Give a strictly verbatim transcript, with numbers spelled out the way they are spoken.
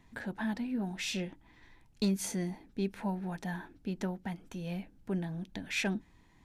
可怕的勇士，因此逼迫我的必都半跌，不能得胜。